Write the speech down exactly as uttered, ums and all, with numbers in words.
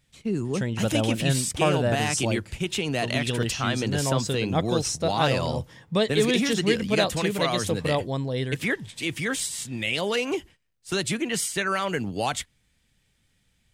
too. Strange about I think that if one. you and scale back and like you're pitching that extra time into something worthwhile, but it was just weird to put out two, but I guess they'll put out one later. If you're if you're snailing so that you can just sit around and watch